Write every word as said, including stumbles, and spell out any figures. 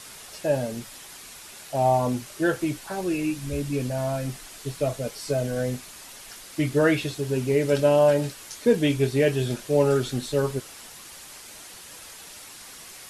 ten. Um, Griffey, probably eight, maybe a nine, just off that centering. Be gracious if they gave a nine. Could be because the edges and corners and surface